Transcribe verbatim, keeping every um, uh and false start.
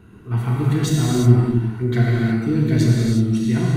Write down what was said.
La fàbrica estava en carrera antiga casa industrial.